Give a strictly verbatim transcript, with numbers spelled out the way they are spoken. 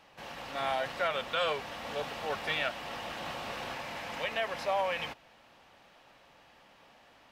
Nah, he shot a doe a little before ten. We never saw any